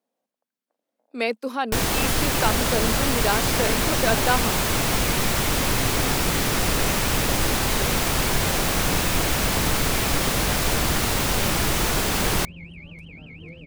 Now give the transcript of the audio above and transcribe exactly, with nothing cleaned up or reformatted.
ਮੈਂ ਤੁਹਾਨੂੰ ਕੇਸ 'ਤੇ ਕੰਮ ਕਰਨ ਤੋਂ ਨਿਰਾਸ਼ ਕਰਨ ਤੋਂ ਡਰਦਾ ਹਾਂ।